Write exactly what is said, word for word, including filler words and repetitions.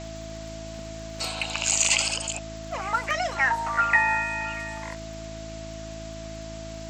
Magaling ah!